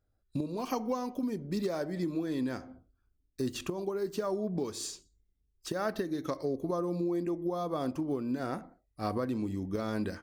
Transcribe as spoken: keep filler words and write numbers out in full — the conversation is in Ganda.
Mu mwaka gwa nkumi bbiri abiri mu ena ekitongole kya U B O S kyategeka okubala omuwendo gw'abantu bonna abali mu Uganda.